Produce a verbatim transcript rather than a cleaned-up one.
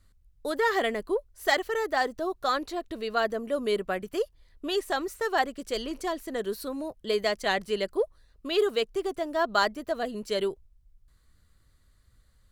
ఉదాహరణకు, సరఫరాదారుతో కాంట్రాక్టు వివాదంలో మీరు పడితే, మీ సంస్థ వారికి చెల్లించాల్సిన రుసుము లేదా ఛార్జీలకు మీరు వ్యక్తిగతంగా బాధ్యత వహించరు.